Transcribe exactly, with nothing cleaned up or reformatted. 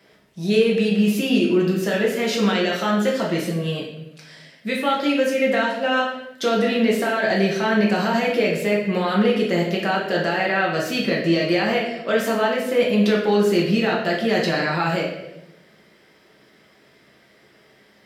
ये BBC Urdu service है। शुमाइला खान से खबरें सुनिए। वफाकी वज़ीर दाखिला चौधरी निसार अली खान ने कहा है कि एग्जैक्ट मामले की तहकीकात का दायरा वसी कर दिया गया है और इस हवाले से इंटरपोल से भी राब्ता किया जा रहा है।